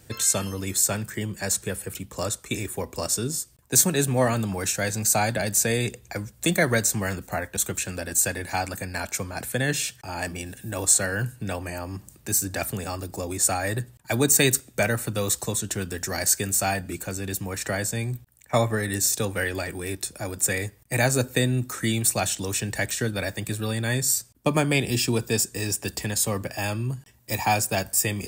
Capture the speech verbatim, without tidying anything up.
Sun Relief Sun Cream S P F fifty plus P A four pluses. This one is more on the moisturizing side, I'd say. I think I read somewhere in the product description that it said it had like a natural matte finish. Uh, I mean, no sir, no ma'am. This is definitely on the glowy side. I would say it's better for those closer to the dry skin side because it is moisturizing. However, it is still very lightweight, I would say. It has a thin cream slash lotion texture that I think is really nice. But my main issue with this is the Tinosorb M. It has that same